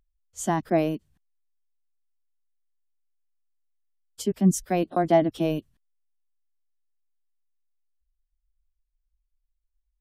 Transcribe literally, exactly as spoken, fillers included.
Sacrate. To consecrate or dedicate.